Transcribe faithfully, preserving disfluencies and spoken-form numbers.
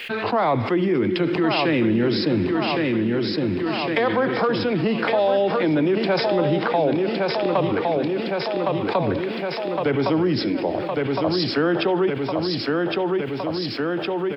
crowd for you and took your shame and your sin, your shame and your sin. Every person he called in the New Testament, he called New Testament public. New Testament public. There was a reason for it. There was a spiritual reason. There was a spiritual reason. There was a spiritual reason.